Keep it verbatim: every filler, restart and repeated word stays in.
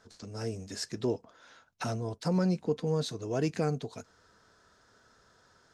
ことないんですけど、あの、たまにこう友達とかで割り勘とか